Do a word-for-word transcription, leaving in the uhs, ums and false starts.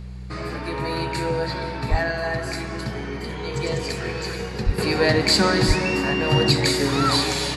Forgive me, do it. Got a lot of secrets, baby, can you guess free? If you had a choice, I know what you choose.